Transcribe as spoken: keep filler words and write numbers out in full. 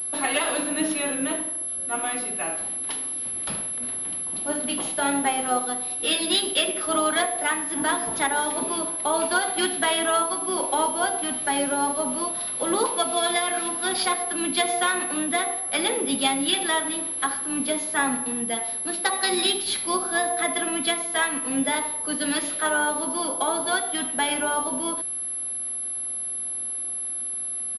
Kaya özüne şiirini namayiş eder. O'zbekiston bayrog'i, elning erk g'ururi, ramzi-baxt charog'i bu, ozod yurt bayrog'i bu, obod yurt bayrog'i bu, ulug' bobolar ruhi shahdi mujassam unda, ilm degan yerlarning ahdi mujassam unda, mustaqillik shukuhi qadr mujassam unda, ko'zimiz qarog'i bu, ozod yurt bayrog'i bu.